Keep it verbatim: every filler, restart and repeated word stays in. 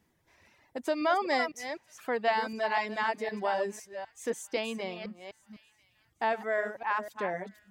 It's a moment for them that I imagine was sustaining ever after